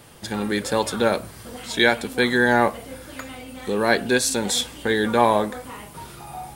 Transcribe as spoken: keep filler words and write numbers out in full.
It's going to be tilted up. So you have to figure out the right distance for your dog